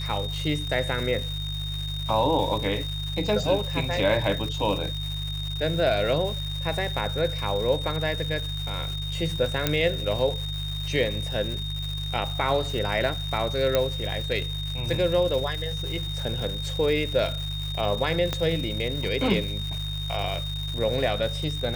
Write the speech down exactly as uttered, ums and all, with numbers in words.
烤 cheese 在上面。哦 ，OK， 哎，这样子听起来还不错的。真的，然后他再把这个烤肉放在这个啊、呃、cheese 的上面，然后卷成啊、呃、包起来了，包这个肉起来，所以这个肉的外面是一层很脆的，呃，外面脆，里面有一点、嗯、呃融了的 cheese 的